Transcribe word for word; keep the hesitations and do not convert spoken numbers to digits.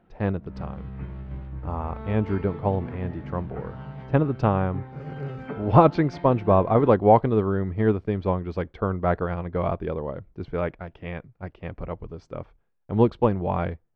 ten at the time. Uh, Andrew, don't call him Andy Trumbore. ten at the time, watching SpongeBob. I would like walk into the room, hear the theme song, just like turn back around and go out the other way. Just be like, I can't, I can't put up with this stuff. And we'll explain why